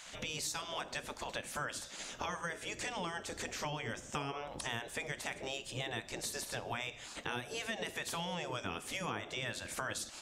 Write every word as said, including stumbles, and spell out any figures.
be somewhat difficult at first. However, if you can learn to control your thumb and finger technique in a consistent way, uh, even if it's only with a few ideas at first,